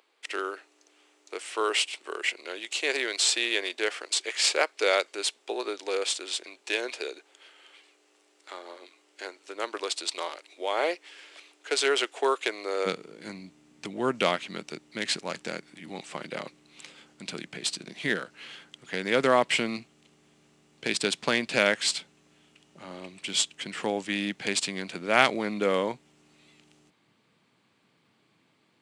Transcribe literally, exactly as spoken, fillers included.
after the first version. Now you can't even see any difference, except that this bulleted list is indented um, and the numbered list is not. Why? Because there's a quirk in the in the Word document that makes it like that. You won't find out until you paste it in here. Okay, and the other option, paste as plain text, um, just Control V, pasting into that window.